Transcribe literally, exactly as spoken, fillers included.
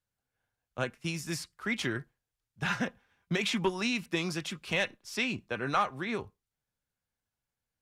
Like, he's this creature that makes you believe things that you can't see, that are not real.